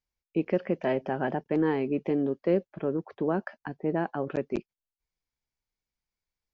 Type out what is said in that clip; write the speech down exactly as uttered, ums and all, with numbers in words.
Ikerketa eta garapena egiten dute produktuak atera aurretik.